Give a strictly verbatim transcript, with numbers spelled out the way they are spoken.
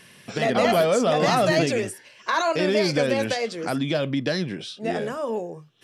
That, that's, like, that's, a lot that's dangerous. I don't do that because that's dangerous. I, you got to be dangerous. Yeah, yeah. No.